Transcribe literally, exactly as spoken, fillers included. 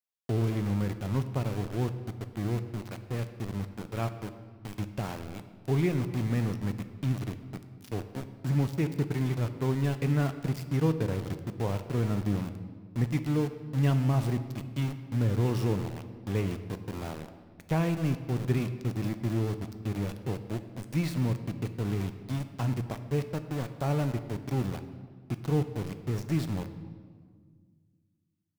Ο Ελληνοαμερικανός παραγωγός, ηθοποιός, συγγραφέας και δημοσιογράφος Βιτάλη, πολύ ενοχλημένος με τις ύβρις του τόπου, δημοσίευσε πριν λίγα χρόνια ένα τρισχυρότερα ευρετικό άρθρο εναντίον του, με τίτλο «Μια μαύρη ψυχή με ροζ όνομα», λέει εκτός Ελλάδα. Ποια είναι η χοντρή στο δηλητηριό της κυρίας Τόπου, δύσμορφη και θολεϊκή, αντιπαθέστατη, ατάλλαντη χοντρούλα, πικρόφωνη και δύσμορφη,